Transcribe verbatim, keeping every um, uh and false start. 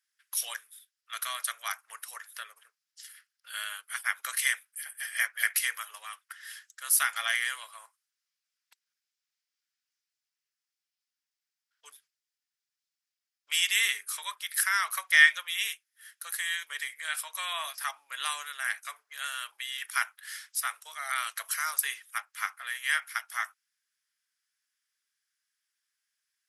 คนแล้วก็จังหวัดมณฑลแต่ละเอ่ออาหารก็เค็มแอบแอบเค็มอะระวังก็สั่งอะไรก็บอกเขาคุณมีดิเขาก็กินข้าวข้าวแกงก็มีก็คือหมายถึงเออเขาก็ทำเหมือนเรานั่นแหละก็เออมีผัดสั่งพวกอ่ากับข้าวสิผัดผักอะไรเงี้ยผัดผัก